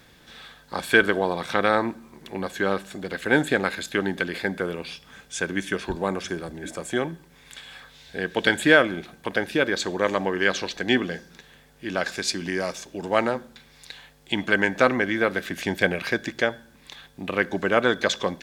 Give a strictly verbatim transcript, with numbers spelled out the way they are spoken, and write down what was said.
hacer de Guadalajara una ciudad de referencia en la gestión inteligente de los servicios urbanos y de la Administración, eh, potenciar, potenciar y asegurar la movilidad sostenible y la accesibilidad urbana, implementar medidas de eficiencia energética, recuperar el casco antiguo